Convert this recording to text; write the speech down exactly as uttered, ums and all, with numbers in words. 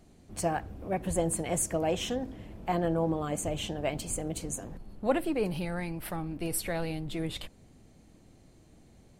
It uh, represents an escalation and a normalisation of anti-Semitism. What have you been hearing from the Australian Jewish community?